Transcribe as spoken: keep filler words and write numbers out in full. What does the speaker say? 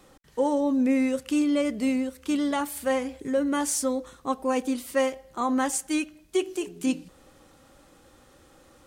Au mur qu'il est dur, qu'il l'a fait, le maçon, en quoi est-il fait? En mastic, tic tic tic.